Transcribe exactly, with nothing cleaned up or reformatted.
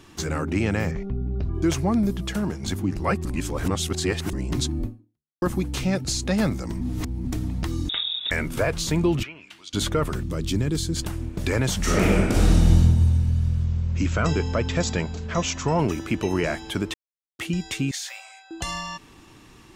in our D N A. There's one that determines if we like greens or if we can't stand them. And that single gene was discovered by geneticist Dennis Drain. He found it by testing how strongly people react to the P T C.